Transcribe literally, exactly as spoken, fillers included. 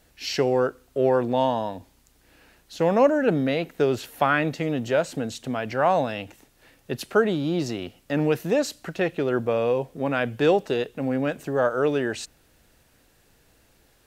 short, or long. So in order to make those fine-tune adjustments to my draw length, it's pretty easy. And with this particular bow, when I built it and we went through our earlier